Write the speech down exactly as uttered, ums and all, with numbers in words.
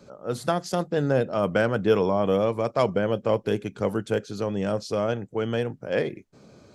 It's not something that uh, Bama did a lot of. I thought Bama thought they could cover Texas on the outside, and Quinn made them pay.